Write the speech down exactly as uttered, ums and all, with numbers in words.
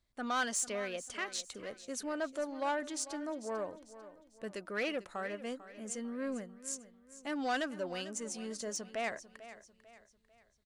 The monastery attached to it is one of the largest in the world, but the greater part of it is in ruins, and one of the wings is used as a barrack.